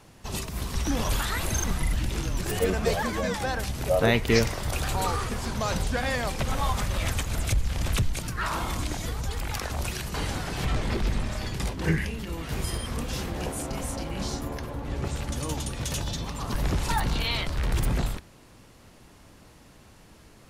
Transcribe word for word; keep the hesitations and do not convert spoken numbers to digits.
Gonna make you feel better. Thank you. Oh, this is my jam.